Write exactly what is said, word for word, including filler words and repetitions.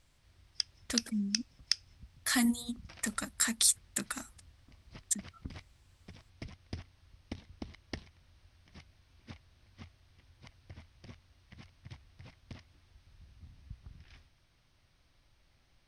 特にカニとかカキとか。